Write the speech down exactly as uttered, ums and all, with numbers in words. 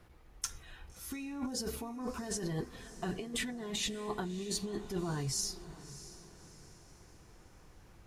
Freer was a former president of International Amusement Device.